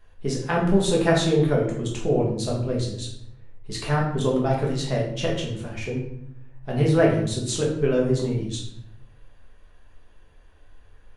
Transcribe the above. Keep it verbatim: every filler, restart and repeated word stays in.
His ample Circassian coat was torn in some places, his cap was on the back of his head, Chechen fashion, and his leggings had slipped below his knees.